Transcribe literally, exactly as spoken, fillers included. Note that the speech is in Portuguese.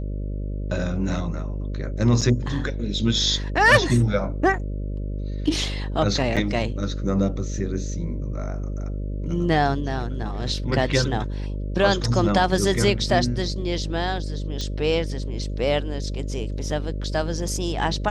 Ah, não, não, não quero. A não ser que tu queiras, mas acho que não. Acho Ok, que, ok. acho que não dá para ser assim, não dá, não dá, não dá. Não, não, não, aos Mas pecados quero, não. aos Pronto, pecados como não. estavas Eu a dizer que quero gostaste que. das minhas mãos, dos meus pés, das minhas pernas, quer dizer, pensava que gostavas assim às